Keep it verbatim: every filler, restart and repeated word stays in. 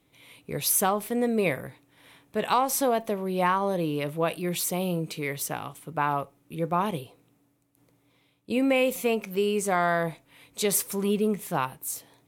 yourself in the mirror, but also at the reality of what you're saying to yourself about your body. You may think these are just fleeting thoughts,